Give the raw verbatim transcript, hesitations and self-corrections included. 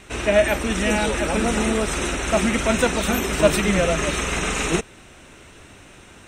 चाहे Apple jam, Apple juice, काफ़ी की पंचर परसेंट सब्सिडी मिल रहा है।